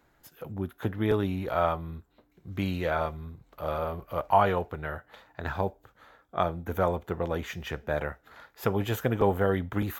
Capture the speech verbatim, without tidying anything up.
would could really um, be um, uh, an eye-opener and help um, develop the relationship better. So we're just going to go very brief